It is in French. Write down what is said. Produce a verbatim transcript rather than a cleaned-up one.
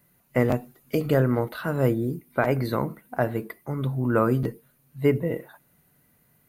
Elle a également travaillé par exemple avec Andrew Lloyd Webber.